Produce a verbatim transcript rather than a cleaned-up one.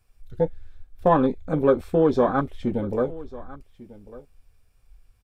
Okay. Finally, envelope four is our amplitude envelope.